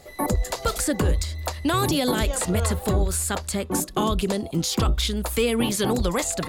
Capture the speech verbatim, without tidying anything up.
Books are good. Nadia likes metaphors, subtext, argument, instruction, theories and all the rest of